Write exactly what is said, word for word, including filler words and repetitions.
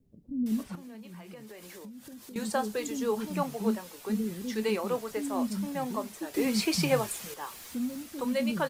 성면이 발견된 후 뉴사우스웨일즈 환경보호당국은 주내 여러 곳에서 성면 검사를 실시해왔습니다. 돔 레미